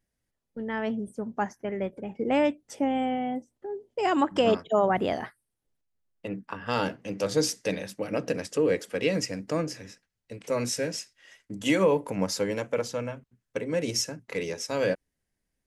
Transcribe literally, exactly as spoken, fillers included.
Una vez hice un pastel de tres leches. Digamos que he Ajá. hecho variedad. En- ajá, entonces tenés, bueno, tenés tu experiencia, entonces. Entonces, yo, como soy una persona primeriza, quería saber.